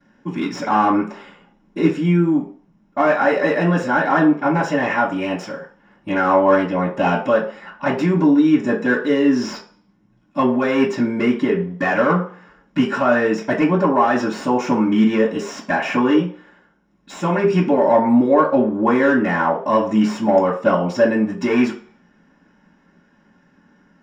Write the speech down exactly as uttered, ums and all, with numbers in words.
Movies. Um, if you, I, I, and listen, I, I'm, I'm not saying I have the answer, you know, or anything like that, but I do believe that there is a way to make it better, because I think with the rise of social media especially, so many people are more aware now of these smaller films than in the days